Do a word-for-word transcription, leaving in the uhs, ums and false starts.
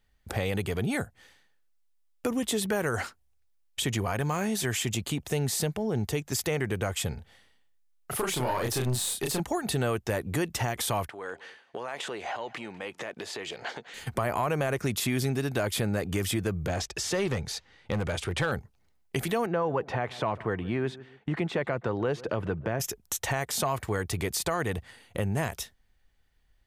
pay in a given year. But which is better? Should you itemize, or should you keep things simple and take the standard deduction? First of all, it's it's important to note that good tax software will actually help you make that decision by automatically choosing the deduction that gives you the best savings and the best return. If you don't know what tax software to use, you can check out the list of the best tax software to get started, and that